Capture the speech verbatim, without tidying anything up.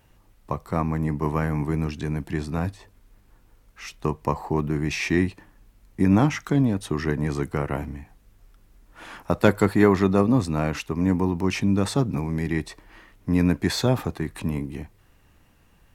пока мы не бываем вынуждены признать, что по ходу вещей и наш конец уже не за горами. А так как я уже давно знаю, что мне было бы очень досадно умереть, не написав этой книги,